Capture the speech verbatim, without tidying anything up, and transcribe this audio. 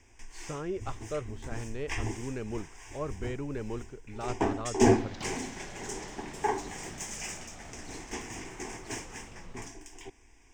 سائیں اختر حسین نے اندرون ملک اور بیرون ملک لاتعداد سفر کیے۔